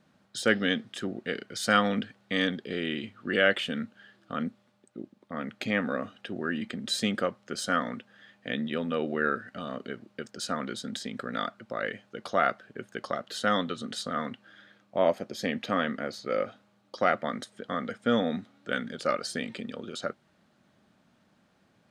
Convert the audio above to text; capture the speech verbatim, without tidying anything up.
segment to a sound and a reaction on on camera to where you can sync up the sound, and you'll know where uh, if, if the sound is in sync or not by the clap. If the clapped sound doesn't sound off at the same time as the clap on on the film, then it's out of sync, and you'll just have